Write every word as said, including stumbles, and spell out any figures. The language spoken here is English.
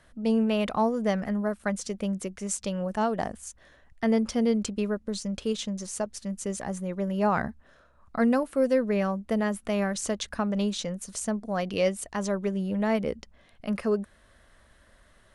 being made all of them in reference to things existing without us, and intended to be representations of substances as they really are, are no further real than as they are such combinations of simple ideas as are really united and coexist.